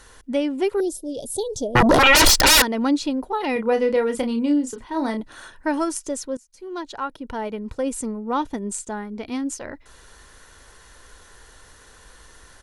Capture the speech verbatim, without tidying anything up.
They vigorously assented, but rushed on, and when she inquired whether there was any news of Helen, her hostess was too much occupied in placing Rothenstein to answer.